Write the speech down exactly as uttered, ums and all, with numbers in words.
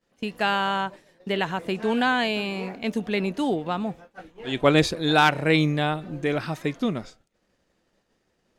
de las aceitunas en, en su plenitud, vamos. Oye, ¿cuál es la reina de las aceitunas?